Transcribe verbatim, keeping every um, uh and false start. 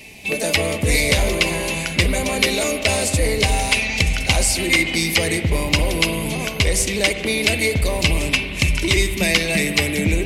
Put up for play, make my money long past trailer. That's what they be for the promo. Person like me, not they common. Live my life on the low.